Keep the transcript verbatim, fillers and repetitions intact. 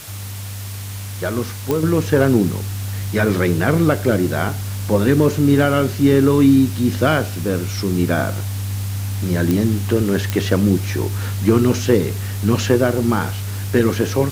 Ya los pueblos serán uno, y al reinar la claridad podremos mirar al cielo y quizás ver su mirar. Mi aliento no es que sea mucho, yo no sé, no sé dar más, pero se sorte